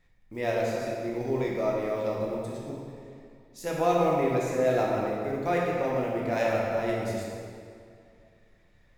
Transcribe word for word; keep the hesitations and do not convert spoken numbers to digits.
mielessä sitten niinku huligaanien osalta, mutta siis kun se vaan on niille se elämä, niin kyllä kaikki tommonen, mikä herättää ihmisistä